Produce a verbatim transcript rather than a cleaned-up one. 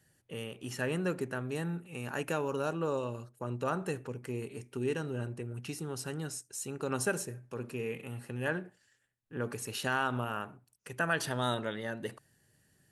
Eh, y sabiendo que también eh, hay que abordarlo cuanto antes porque estuvieron durante muchísimos años sin conocerse, porque en general lo que se llama, que está mal llamado en realidad,